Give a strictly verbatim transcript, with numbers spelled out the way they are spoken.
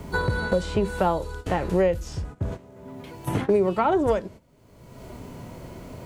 but she felt that Rich, I mean, regardless of what